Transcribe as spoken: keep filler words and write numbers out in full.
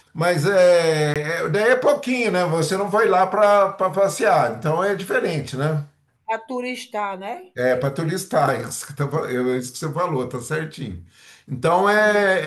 Mas é, é- daí é pouquinho, né? Você não foi lá para passear, então é diferente, né? A turistar, né? É para turistar, isso que, tá- eu- isso que você falou, tá certinho. Então é,